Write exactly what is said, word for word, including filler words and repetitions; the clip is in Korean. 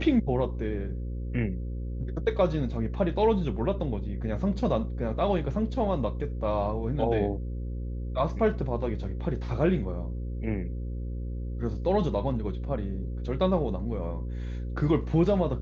핑 돌았대. 응. 근데 그때까지는 자기 팔이 떨어진 줄 몰랐던 거지. 그냥 상처 난 그냥 따보니까 상처만 났겠다 하고 했는데 어. 아스팔트 바닥에 자기 팔이 다 갈린 거야. 응. 그래서 떨어져 나가는 거지 팔이. 절단사고가 난 거야. 그걸 보자마자